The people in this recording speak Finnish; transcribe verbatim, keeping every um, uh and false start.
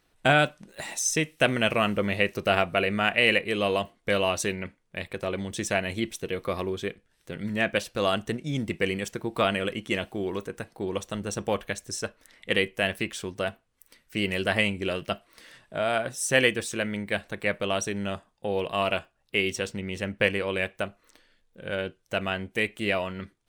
Sitten tämmönen randomi heitto tähän väliin. Mä eilen illalla pelasin, ehkä tää oli mun sisäinen hipsteri, joka halusi, että minäpäs pelaan nyt indie-pelin, josta kukaan ei ole ikinä kuullut, että kuulostan tässä podcastissa erittäin fiksulta ja fiiniltä henkilöltä. Selitys sille, minkä takia pelasin All Are Ages-nimisen peli oli, että tämän tekijä on